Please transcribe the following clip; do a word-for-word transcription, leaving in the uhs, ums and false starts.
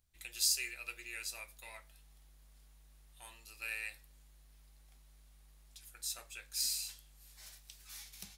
you can just see the other videos I've got on there, different subjects.